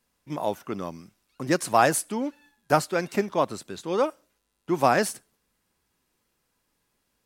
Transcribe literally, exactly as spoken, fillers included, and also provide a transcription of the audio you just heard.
aufgenommen. Und jetzt weißt du, dass du ein Kind Gottes bist, oder? Du weißt,